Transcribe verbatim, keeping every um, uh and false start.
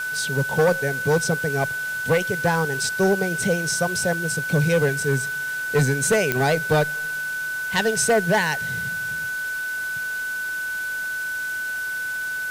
record them, build something up, break it down, and still maintain some semblance of coherence is, is insane, right? But having said that,